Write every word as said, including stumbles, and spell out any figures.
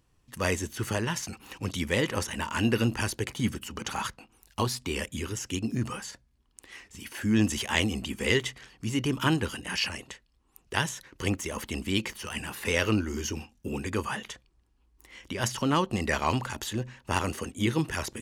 Weise zu verlassen und die Welt aus einer anderen Perspektive zu betrachten, aus der ihres Gegenübers. Sie fühlen sich ein in die Welt, wie sie dem anderen erscheint. Das bringt sie auf den Weg zu einer fairen Lösung ohne Gewalt. Die Astronauten in der Raumkapsel waren von ihrem Perspektiv